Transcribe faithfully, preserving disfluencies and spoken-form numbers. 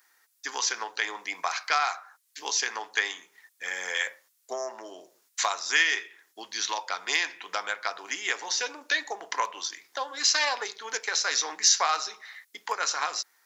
Se você não tem onde embarcar, se você não tem é, como fazer o deslocamento da mercadoria, você não tem como produzir. Então, essa é a leitura que essas O N Gs fazem e, por essa razão,